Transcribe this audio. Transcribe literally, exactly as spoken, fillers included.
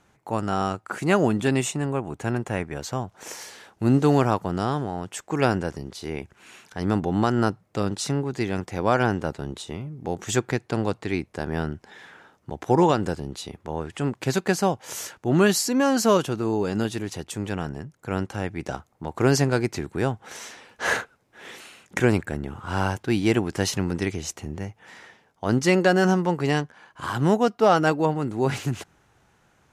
거나 그냥 온전히 쉬는 걸 못하는 타입이어서 운동을 하거나 뭐 축구를 한다든지 아니면 못 만났던 친구들이랑 대화를 한다든지 뭐 부족했던 것들이 있다면 뭐 보러 간다든지 뭐 좀 계속해서 몸을 쓰면서 저도 에너지를 재충전하는 그런 타입이다. 뭐 그런 생각이 들고요. 그러니까요. 아, 또 이해를 못 하시는 분들이 계실 텐데 언젠가는 한번 그냥 아무것도 안 하고 한번 누워있는